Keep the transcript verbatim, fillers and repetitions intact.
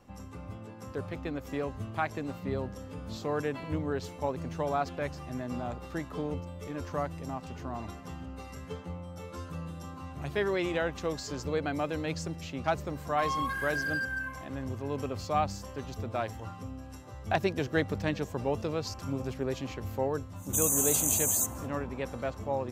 They're picked in the field, packed in the field, sorted, numerous quality control aspects, and then uh, pre-cooled in a truck and off to Toronto. My favorite way to eat artichokes is the way my mother makes them. She cuts them, fries them, breads them, and then with a little bit of sauce, they're just to die for. I think there's great potential for both of us to move this relationship forward, build relationships in order to get the best quality.